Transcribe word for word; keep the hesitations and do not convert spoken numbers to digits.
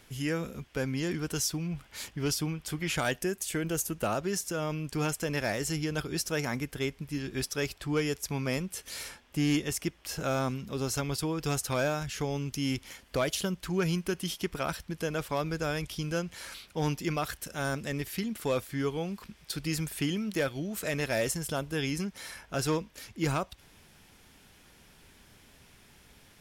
hier bei mir über das Zoom, über Zoom zugeschaltet. Schön, dass du da bist. Ähm, du hast eine Reise hier nach Österreich angetreten, die Österreich-Tour jetzt im Moment. Die, es gibt, ähm, oder sagen wir so, du hast heuer schon die Deutschland-Tour hinter dich gebracht mit deiner Frau und mit euren Kindern und ihr macht ähm, eine Filmvorführung zu diesem Film, Der Ruf, eine Reise ins Land der Riesen. Also ihr habt